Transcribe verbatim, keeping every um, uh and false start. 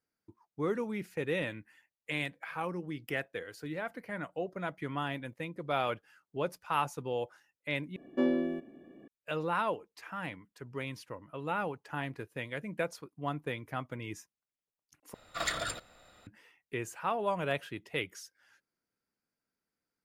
where do we fit in? And how do we get there? So you have to kind of open up your mind and think about what's possible, and you allow time to brainstorm, allow time to think. I think that's one thing companies is how long it actually takes